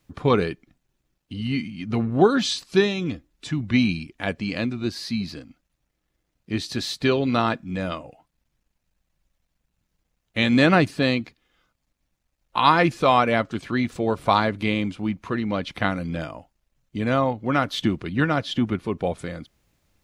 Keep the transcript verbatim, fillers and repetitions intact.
put it, you, the worst thing to be at the end of the season is to still not know. And then I think, I thought after three, four, five games, we'd pretty much kind of know. You know, we're not stupid. You're not stupid, football fans.